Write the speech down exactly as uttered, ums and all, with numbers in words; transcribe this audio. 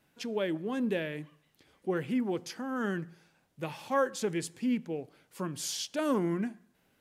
a way one day where he will turn the hearts of his people from stone